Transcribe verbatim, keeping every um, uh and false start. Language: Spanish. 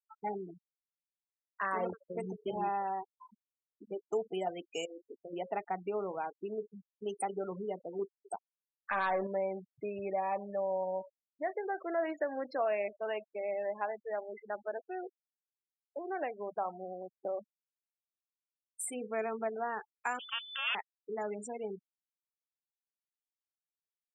Anda. Ay, Yo pues, pensé que era de estúpida de que, que quería ser cardióloga. A ti ni, ni cardiología te gusta. ay, mentira, no. Yo siento que uno dice mucho eso de que deja de estudiar música, pero es que a uno le gusta mucho. Sí, pero en verdad, ah, la voy a hacer